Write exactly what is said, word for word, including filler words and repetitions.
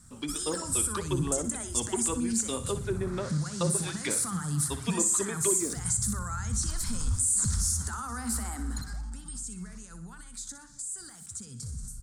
Copperland, Portugal, Australiana, America, full of coming best variety of hits. Star F M, B B C Radio one Extra selected.